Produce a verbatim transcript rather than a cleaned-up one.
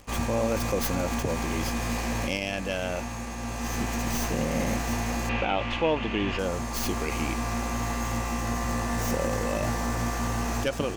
Well, that's close enough, twelve degrees. And uh, about twelve degrees of superheat. So uh, definitely